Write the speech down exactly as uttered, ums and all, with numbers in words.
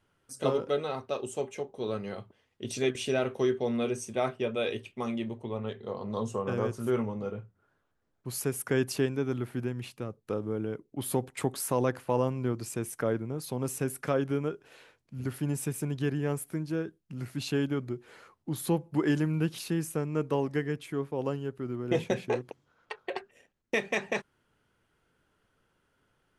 Kabuklarını hatta Usopp çok kullanıyor. İçine bir şeyler koyup onları silah ya da ekipman gibi kullanıyor. Ondan sonra da Evet. hatırlıyorum onları. Bu ses kayıt şeyinde de Luffy demişti hatta, böyle Usopp çok salak falan diyordu ses kaydını. Sonra ses kaydını, Luffy'nin sesini geri yansıtınca Luffy şey diyordu. Usopp bu elimdeki şey seninle dalga geçiyor falan yapıyordu böyle şaşırıp.